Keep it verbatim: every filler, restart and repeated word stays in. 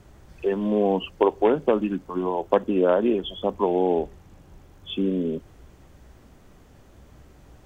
hemos propuesto al directorio partidario y eso se aprobó sin